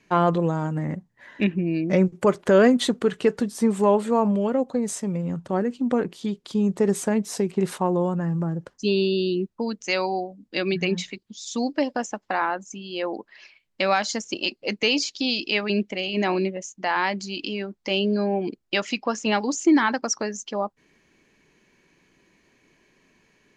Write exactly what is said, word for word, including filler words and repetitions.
lá, né? É Uhum. importante porque tu desenvolve o amor ao conhecimento. Olha que, impor- que, que interessante isso aí que ele falou, né, Bárbara? Sim, putz, eu, eu me Uhum. identifico super com essa frase. Eu, eu acho assim, e- e desde que eu entrei na universidade, eu tenho, eu fico assim alucinada com as coisas que eu